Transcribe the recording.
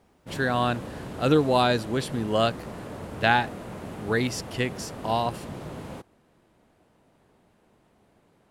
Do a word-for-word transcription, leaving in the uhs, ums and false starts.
Patreon. Otherwise, wish me luck. That race kicks off